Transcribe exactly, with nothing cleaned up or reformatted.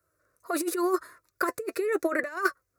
ஐயோ, கத்திய கீழே போடுடா.